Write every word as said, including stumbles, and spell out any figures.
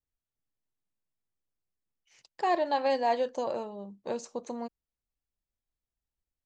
Cara, na verdade, eu tô, eu, eu escuto muito.